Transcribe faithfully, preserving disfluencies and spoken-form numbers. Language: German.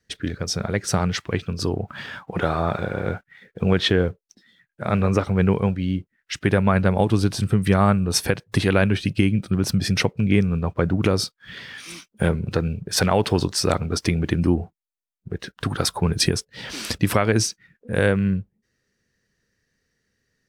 Beispiel kannst du Alexa ansprechen und so. Oder äh, irgendwelche anderen Sachen, wenn du irgendwie später mal in deinem Auto sitzt in fünf Jahren, das fährt dich allein durch die Gegend und du willst ein bisschen shoppen gehen und auch bei Douglas, ähm, dann ist dein Auto sozusagen das Ding, mit dem du mit Douglas kommunizierst. Die Frage ist, ähm,